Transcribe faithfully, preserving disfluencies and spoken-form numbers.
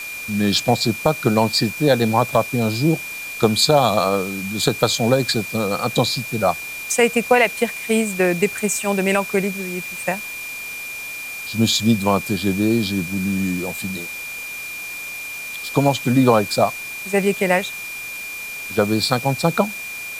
Mais je ne pensais pas que l'anxiété allait me rattraper un jour, comme ça, euh, de cette façon-là, avec cette euh, intensité-là. Ça a été quoi la pire crise de dépression, de mélancolie que vous ayez pu faire? Je me suis mis devant un T G V, j'ai voulu en finir. Je commence le livre avec ça. Vous aviez quel âge? J'avais cinquante-cinq ans.